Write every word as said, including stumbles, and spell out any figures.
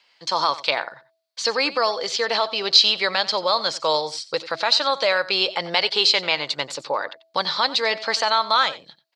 mental health care. Cerebral is here to help you achieve your mental wellness goals with professional therapy and medication management support. one hundred percent online.